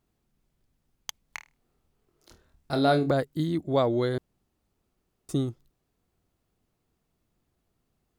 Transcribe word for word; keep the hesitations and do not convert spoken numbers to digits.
Alangba i wawe